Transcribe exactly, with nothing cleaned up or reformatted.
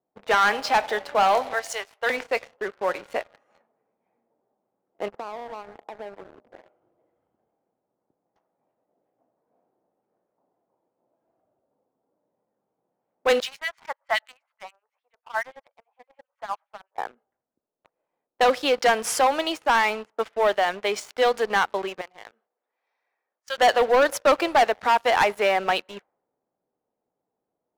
John chapter twelve, verses thirty-six through forty-six. And follow along as I read. When Jesus had said these things, he departed and hid himself from them. Though he had done so many signs before them, they still did not believe in him. So that the word spoken by the prophet Isaiah might be